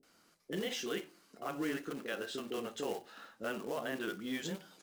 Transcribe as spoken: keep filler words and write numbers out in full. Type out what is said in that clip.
Initially I really couldn't get this undone at all, and what I ended up using